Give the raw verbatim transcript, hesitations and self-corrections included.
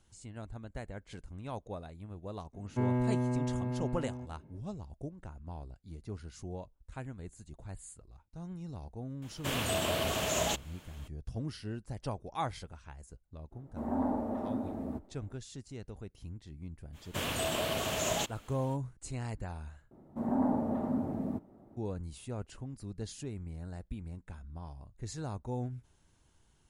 信让他们带点止疼药过来，因为我老公说他已经承受不了了。我老公感冒了，也就是说他认为自己快死了。当你老公生病了，你感觉同时在照顾二十个孩子，老公感冒毫无疑问，整个世界都会停止运转之类的。老公，亲爱的，如果你需要充足的睡眠来避免感冒，可是老公，